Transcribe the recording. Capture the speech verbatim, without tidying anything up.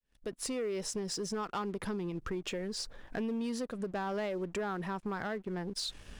But seriousness is not unbecoming in preachers, and the music of the ballet would drown half my arguments.